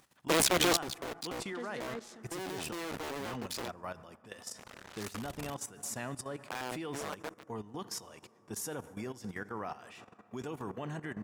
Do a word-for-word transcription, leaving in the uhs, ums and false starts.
Look to, your right. Look to your right. It's official. No one's got to ride like this. There's nothing else that sounds like, feels like, or looks like the set of wheels in your garage. With over one hundred